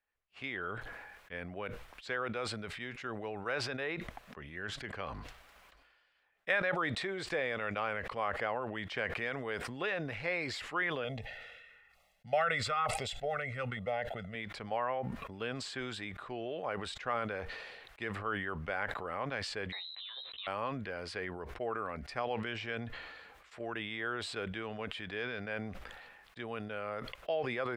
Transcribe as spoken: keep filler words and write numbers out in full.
here, and what Sarah does in the future will resonate for years to come. And every Tuesday in our nine o'clock hour, we check in with Lynn Hayes Freeland. Marty's off this morning. He'll be back with me tomorrow. Lynn Susie Cool. I was trying to give her your background. I said, found as a reporter on television, forty years uh, doing what you did, and then doing uh, all the other